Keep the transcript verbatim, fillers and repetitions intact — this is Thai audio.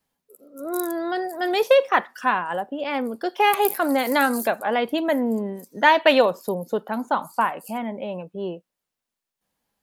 อืม มัน มันไม่ใช่ขัดขาแล้วพี่แอน มันก็แค่ให้คำแนะนำกับอะไรที่มันได้ประโยชน์สูงสุดทั้ง สอง ฝ่ายแค่นั้นเองอะพี่